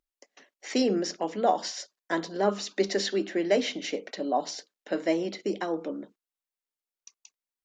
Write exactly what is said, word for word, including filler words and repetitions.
Themes of loss and love's bittersweet relationship to loss pervade the album.